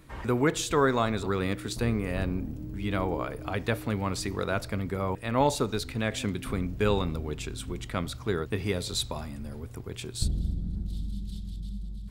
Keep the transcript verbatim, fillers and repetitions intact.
The witch storyline is really interesting, and you know, I, I definitely want to see where that's going to go. And also this connection between Bill and the witches, which comes clear that he has a spy in there with the witches.